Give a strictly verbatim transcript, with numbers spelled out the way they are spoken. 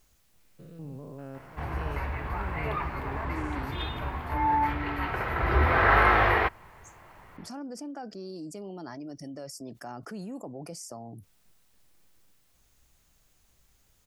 사람들 생각이 이재명만 아니면 된다 했으니까 그 이유가 뭐겠어.